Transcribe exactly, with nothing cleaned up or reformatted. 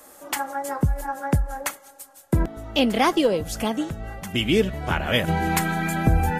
En Radio Euskadi, Vivir para Ver.